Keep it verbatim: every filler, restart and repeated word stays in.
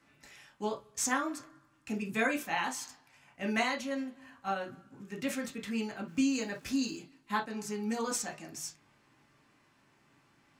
Well, sounds can be very fast. Imagine uh, the difference between a B and a P happens in milliseconds.